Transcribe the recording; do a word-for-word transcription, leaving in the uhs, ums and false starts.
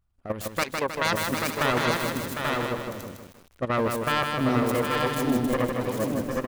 I respect your craft and prowess, but I was far from